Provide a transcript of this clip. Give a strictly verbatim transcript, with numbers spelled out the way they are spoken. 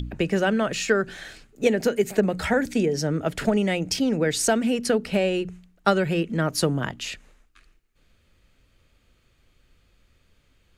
because I'm not sure, you know, it's, it's the McCarthyism of twenty nineteen where some hate's okay, other hate not so much.